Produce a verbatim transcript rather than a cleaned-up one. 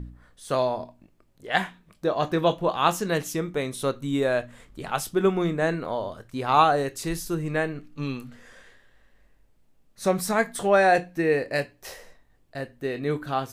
Så ja, det, og det var på Arsenals hjemmebane, så de, uh, de har spillet mod hinanden, og de har uh, testet hinanden. Mm. Som sagt tror jeg, at, uh, at, at uh, Newcastle